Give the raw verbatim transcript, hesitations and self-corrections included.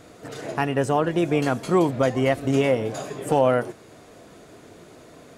and it has already been approved by the F D A for